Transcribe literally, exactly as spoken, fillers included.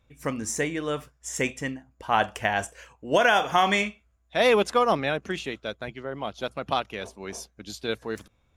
from the Say You Love Satan podcast. What up, homie? Hey, what's going on, man? I appreciate that. Thank you very much. That's my podcast voice. I just did it for you.